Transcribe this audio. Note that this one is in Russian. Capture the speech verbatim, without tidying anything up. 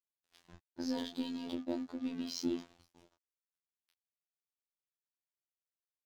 Зарождение ребенка би би си.